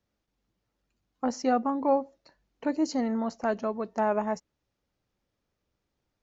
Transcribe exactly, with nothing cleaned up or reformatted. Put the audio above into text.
آسیابان گفت تو که چنین مستجابالدعوه هستی